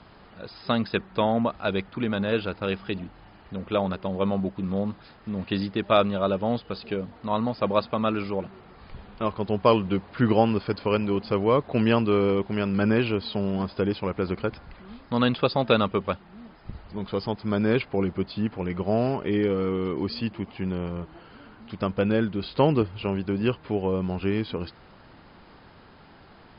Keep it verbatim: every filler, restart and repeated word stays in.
cinq septembre avec tous les manèges à tarif réduit. Donc là on attend vraiment beaucoup de monde, donc n'hésitez pas à venir à l'avance parce que normalement ça brasse pas mal ce jour-là. Alors quand on parle de plus grande fête foraine de Haute-Savoie, combien de, combien de manèges sont installés sur la place de Crète? On a une soixantaine à peu près. Donc soixante manèges pour les petits, pour les grands, et euh, aussi toute une, tout un panel de stands, j'ai envie de dire, pour euh, manger, se rester.